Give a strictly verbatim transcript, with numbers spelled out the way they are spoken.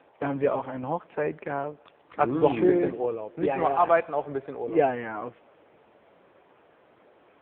Da haben wir auch eine Hochzeit gehabt. Also doch ein bisschen Urlaub. Nicht ja, nur ja. arbeiten, auch ein bisschen Urlaub. Ja, ja.